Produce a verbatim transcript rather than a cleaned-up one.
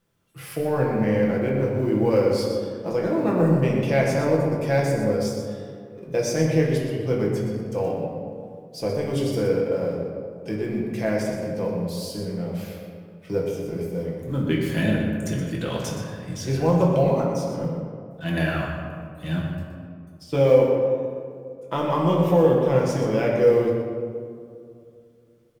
foreign man. I didn't know who he was. I was like, I don't remember him being cast. And I looked at the casting list. That same character is supposed to be played by Timothy Dalton. So I think it was just a, a they didn't cast Timothy Dalton soon enough for that particular thing. I'm a big fan of Timothy Dalton. He's, He's one of the Bonds. You know? I know. Yeah. So I'm, I'm looking forward to kind of seeing where that goes.